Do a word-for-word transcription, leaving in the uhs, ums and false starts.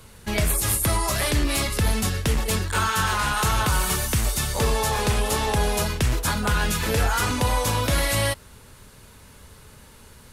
Es ist so in mir drin, ich bin A. Oh, Amant für Amore.